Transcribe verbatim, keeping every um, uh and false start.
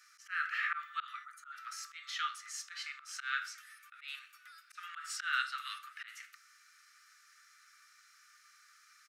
understand how well I returned my spin shots, especially my serves. I mean, some of my serves are a lot competitive.